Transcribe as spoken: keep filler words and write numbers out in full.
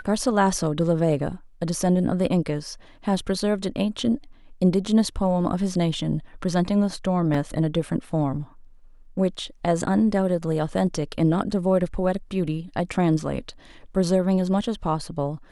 Garcilaso de la Vega, a descendant of the Incas, has preserved an ancient indigenous poem of his nation presenting the storm myth in a different form, which, as undoubtedly authentic and not devoid of poetic beauty, I translate, preserving as much as possible